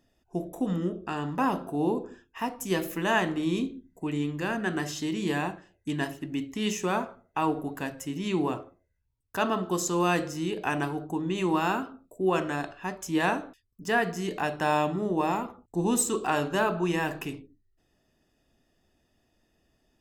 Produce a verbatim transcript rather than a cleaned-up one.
Hukumu ambako hatia fulani kulingana na sheria inathibitishwa au kukatiliwa. Kama mkosoaji anahukumiwa kuwa na hatia, jaji ataamua kuhusu adhabu yake.